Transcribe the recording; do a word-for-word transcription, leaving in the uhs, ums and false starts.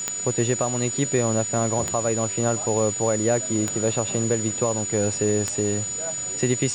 protégé par mon équipe et on a fait un grand travail dans le final pour, pour Elia qui, qui va chercher une belle victoire, donc euh, c'est difficile.